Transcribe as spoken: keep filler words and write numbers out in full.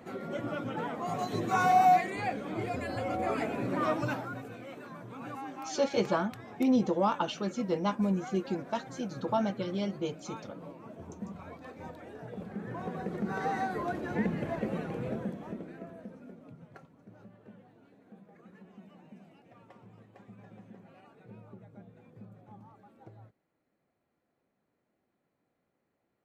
Ce faisant, Unidroit a choisi de n'harmoniser qu'une partie du droit matériel des titres.